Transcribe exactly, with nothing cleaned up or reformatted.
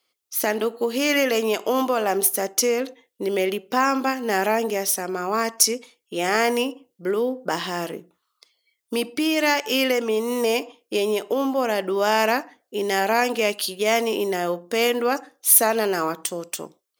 Sanduku hili lenye umbo la mstatili nimelipamba na rangi ya samawati, yaani bluu bahari. Mipira ile minne yenye umbo la duara ina rangi ya kijani inayopendwa sana na watoto.